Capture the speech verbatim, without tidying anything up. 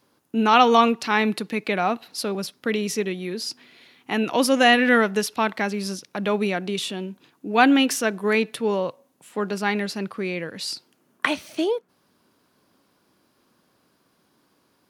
not a long time to pick it up, so it was pretty easy to use. And also the editor of this podcast uses Adobe Audition. What makes a great tool for designers and creators? I think